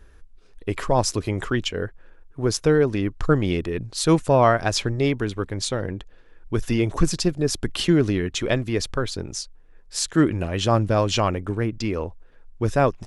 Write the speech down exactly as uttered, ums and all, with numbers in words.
a cross-looking creature who was thoroughly permeated, so far as her neighbors were concerned, with the inquisitiveness peculiar to envious persons, scrutinized Jean Valjean a great deal, without